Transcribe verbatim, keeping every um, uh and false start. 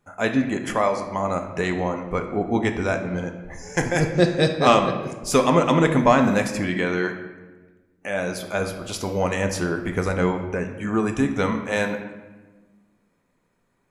I did get Trials of Mana day one, but we'll, we'll get to that in a minute. um, so I'm gonna, I'm gonna combine the next two together as as just a one answer because I know that you really dig them. And